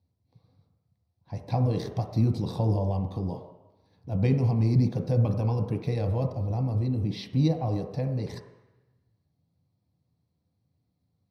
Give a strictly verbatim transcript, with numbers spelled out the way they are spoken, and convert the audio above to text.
הייתה לו אכפתיות לכל העולם כולו. רבנו המאירי כותב בהקדמה לפרקי אבות, אברהם אבינו השפיע על יותר מ...